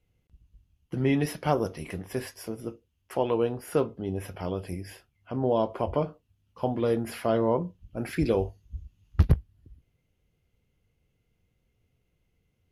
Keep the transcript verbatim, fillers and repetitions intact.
The municipality consists of the following sub-municipalities: Hamoir proper, Comblain-Fairon, and Filot.